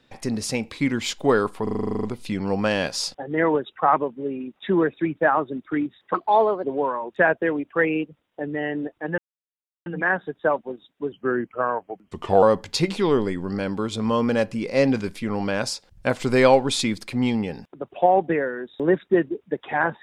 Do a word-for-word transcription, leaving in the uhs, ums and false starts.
into Saint Peter's Square for the funeral mass. And there was probably two or three thousand priests from all over the world. Sat there, we prayed, and then and then the mass itself was was very powerful. Ficarra particularly remembers a moment at the end of the funeral mass after they all received communion. The pallbearers lifted the casket